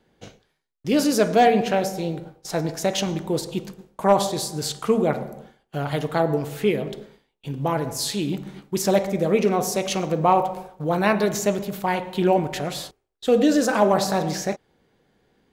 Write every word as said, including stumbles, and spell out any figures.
This is a very interesting seismic section because it crosses the Skrugard uh, hydrocarbon field in Barents Sea. We selected a regional section of about one hundred seventy-five kilometers. So this is our seismic section.